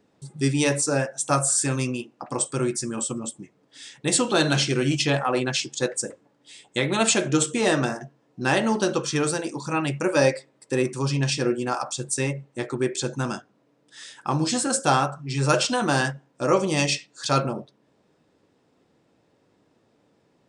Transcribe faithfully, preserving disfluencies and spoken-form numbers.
vyvíjet se, stát se silnými a prosperujícími osobnostmi. Nejsou to jen naši rodiče, ale i naši předci. Jakmile však dospějeme, najednou tento přirozený ochranný prvek, který tvoří naše rodina a předci, jakoby přetneme. A může se stát, že začneme rovněž chřadnout.